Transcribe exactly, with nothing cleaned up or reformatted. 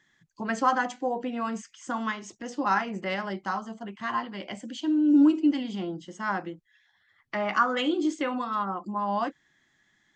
Começou a dar, tipo, opiniões que são mais pessoais dela e tals, eu falei: "Caralho, velho, essa bicha é muito inteligente", sabe. Eh, além de ser uma uma